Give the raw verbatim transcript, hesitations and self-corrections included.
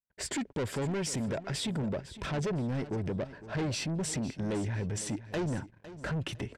Street ꯄꯔꯐꯣꯔꯃꯔꯁꯤꯡꯗ ꯑꯁꯤꯒꯨꯝꯕ ꯊꯥꯖꯅꯤꯡꯉꯥꯏ ꯑꯣꯏꯗꯕ ꯍꯩꯁꯤꯡꯕꯁꯤꯡ ꯂꯩ ꯍꯥꯏꯕꯁꯤ ꯑꯩꯅ ꯈꯪꯈꯤꯗꯦ꯫